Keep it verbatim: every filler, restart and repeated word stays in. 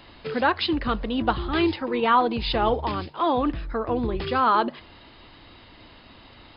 production company behind her reality show On OWN, Her Only Job,